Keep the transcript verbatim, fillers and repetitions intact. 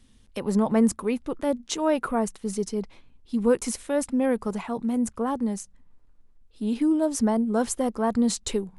It was not men's grief but their joy Christ visited. He worked his first miracle to help men's gladness. He who loves men loves their gladness too.